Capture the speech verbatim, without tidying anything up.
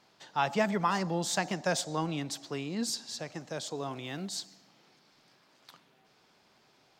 Uh, if you have your Bibles, Second Thessalonians, please. Second Thessalonians.